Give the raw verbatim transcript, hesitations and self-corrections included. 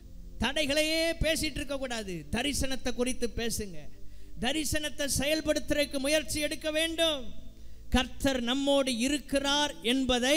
தடைகளையே பேசிட்டு இருக்க கூடாது. தரிசனத்தை குறித்து பேசுங்க. தரிசனத்தை செயல்படுத்துறதுக்கு முயற்சி எடுக்க வேண்டும். கர்த்தர் நம்மோடு இருக்கிறார் என்பதை